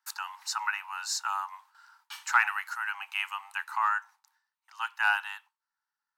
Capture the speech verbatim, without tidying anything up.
Somebody was um, trying to recruit him and gave him their card. He looked at it,